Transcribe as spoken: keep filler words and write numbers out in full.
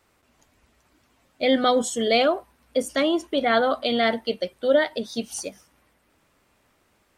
El mausoleo está inspirado en la arquitectura egipcia.